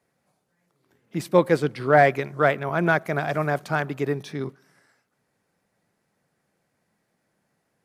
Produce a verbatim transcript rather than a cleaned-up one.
He spoke as a dragon. Right. Now, I'm not going to, I don't have time to get into